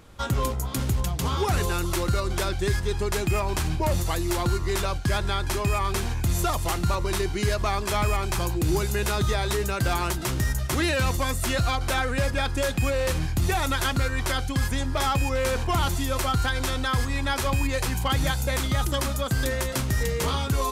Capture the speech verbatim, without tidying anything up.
Wine and go down, girl, take it to the ground. But for you a wiggle up cannot go wrong. Soft and bubbly be a bangaran. Come hold me now, girl, in a dance. We up and stay up the Arabia take way. Ghana, America to Zimbabwe. Party over time and now we not gonna wait. If I yacht then yes, we go stay.